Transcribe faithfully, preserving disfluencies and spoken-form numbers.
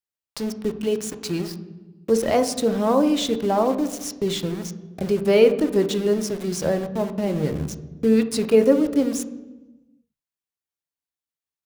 perplexities was as to how he should lull the suspicions and evade the vigilance of his own companions, who, together with himself,